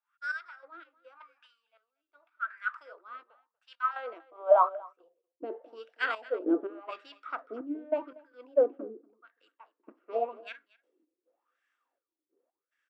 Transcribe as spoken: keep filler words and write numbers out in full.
อาแต่ว่าอันเนี้ยมันดีเลยต้องทำนะเผื่อว่าแบบที่บ้านเนี่ยเออลองดูสิแบบพริกอะไรเหินนะคะอะไรที่ผัดง่ายๆพื้นๆที่เราทำทุกวันไอ้ตะไคร้อะไรเงี้ย